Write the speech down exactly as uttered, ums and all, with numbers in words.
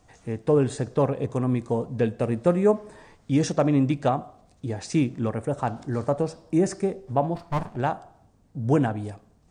eh, todo el sector económico del territorio, y eso también indica, y así lo reflejan los datos, y es que vamos por la buena vía.